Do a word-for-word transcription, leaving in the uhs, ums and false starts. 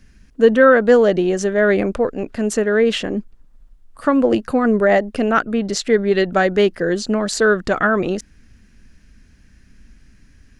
The durability is a very important consideration. Crumbly cornbread cannot be distributed by bakers nor served to armies.